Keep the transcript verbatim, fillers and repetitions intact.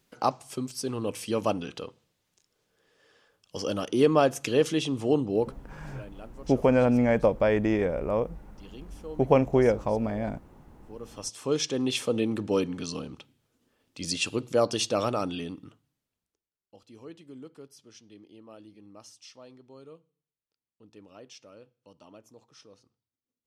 ab fünfzehnhundertvier wandelte. Aus einer ehemals gräflichen Wohnburg กูควรจะทำยังไงต่อไปดีอ่ะแล้วกูควรคุยกับเขาไหมอ่ะ wurde fast vollständig von den Gebäuden gesäumt, die sich rückwärtig daran anlehnten. Auch die heutige Lücke zwischen dem ehemaligen Mastschweingebäude und dem Reitstall war damals noch geschlossen.